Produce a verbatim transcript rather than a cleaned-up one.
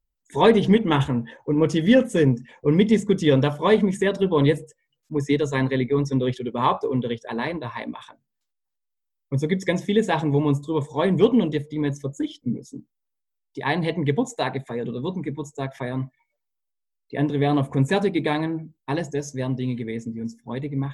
freudig mitmachen und motiviert sind und mitdiskutieren. Da freue ich mich sehr drüber. Und jetzt muss jeder seinen Religionsunterricht oder überhaupt den Unterricht allein daheim machen. Und so gibt es ganz viele Sachen, wo wir uns drüber freuen würden und auf die wir jetzt verzichten müssen. Die einen hätten Geburtstag gefeiert oder würden Geburtstag feiern. Die anderen wären auf Konzerte gegangen. Alles das wären Dinge gewesen, die uns Freude gemacht